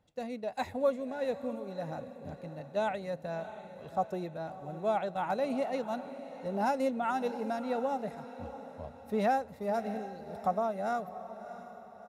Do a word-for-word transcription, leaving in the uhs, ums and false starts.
المجتهد أحوج ما يكون إلى هذا، لكن الداعية والخطيب والواعظ عليه أيضا، لأن هذه المعاني الإيمانية واضحة في في هذه القضايا